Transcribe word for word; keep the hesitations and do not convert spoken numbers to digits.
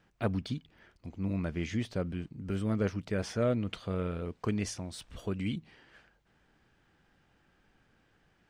abouti. Donc nous, on avait juste à be- besoin d'ajouter à ça notre euh, connaissance produit.